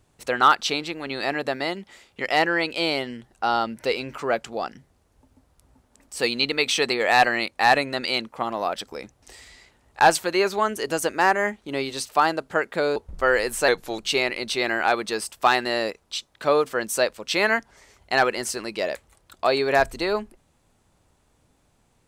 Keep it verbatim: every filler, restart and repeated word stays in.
If they're not changing when you enter them in, you're entering in um, the incorrect one. So you need to make sure that you're adding, adding them in chronologically. As for these ones, it doesn't matter. You know, you just find the perk code for Insightful Chan Enchanter. I would just find the ch code for Insightful Chanter, and I would instantly get it. All you would have to do